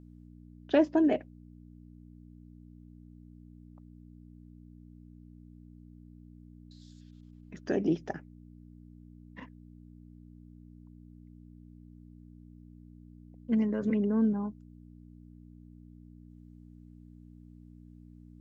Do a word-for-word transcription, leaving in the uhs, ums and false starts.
Responder. Estoy lista. En el dos mil uno.